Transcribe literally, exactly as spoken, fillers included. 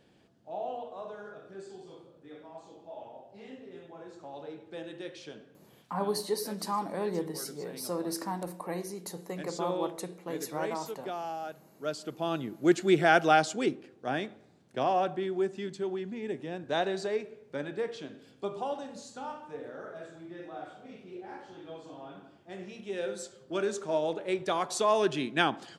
All other epistles of the Apostle Paul end in what is called a benediction. I was just in town earlier this year, so it is kind of crazy to think about so, what took place right after. The grace of God rest upon you, which we had last week, right? God be with you till we meet again. That is a benediction. But Paul didn't stop there, as we did last week. He actually goes on and he gives what is called a doxology. Now,